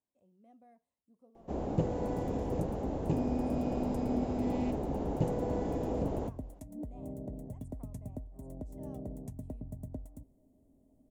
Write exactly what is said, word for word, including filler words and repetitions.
a member. You could go now. Let's call back into the show.